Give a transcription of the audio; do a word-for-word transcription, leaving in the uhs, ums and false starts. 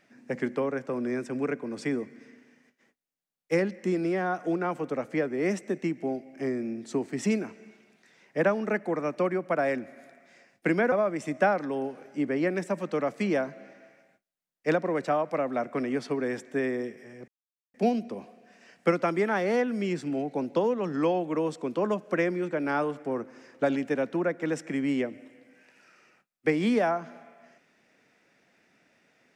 escritor estadounidense muy reconocido. Él tenía una fotografía de este tipo en su oficina. Era un recordatorio para él. Primero iba a visitarlo y veía en esta fotografía, él aprovechaba para hablar con ellos sobre este punto. Pero también a él mismo, con todos los logros, con todos los premios ganados por la literatura que él escribía, veía